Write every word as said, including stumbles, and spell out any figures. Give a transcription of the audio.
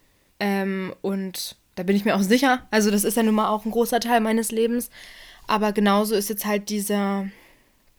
Ähm, und da bin ich mir auch sicher. Also das ist ja nun mal auch ein großer Teil meines Lebens. Aber genauso ist jetzt halt dieser,